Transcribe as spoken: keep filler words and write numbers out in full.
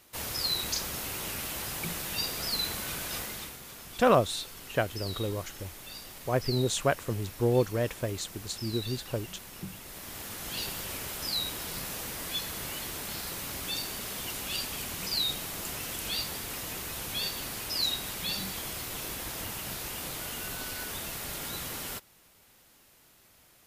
"Tell us," shouted Uncle Eroshka, wiping the sweat from his broad red face with the sleeve of his coat.